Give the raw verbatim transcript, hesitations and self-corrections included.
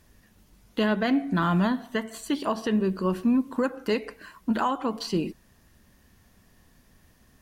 Der Bandname setzt sich aus den Begriffen Cryptic und Autopsy.